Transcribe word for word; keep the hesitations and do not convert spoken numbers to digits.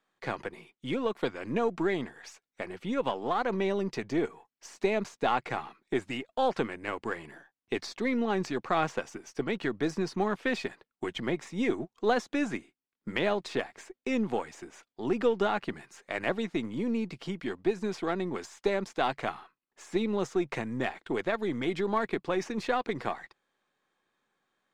Company. You look for the no-brainers. And if you have a lot of mailing to do, Stamps dot com is the ultimate no-brainer. It streamlines your processes to make your business more efficient, which makes you less busy. Mail checks, invoices, legal documents, and everything you need to keep your business running with Stamps dot com. Seamlessly connect with every major marketplace and shopping cart.